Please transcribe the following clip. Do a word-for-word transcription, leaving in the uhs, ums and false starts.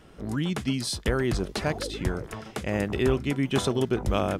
read these areas of text here, and it'll give you just a little bit uh,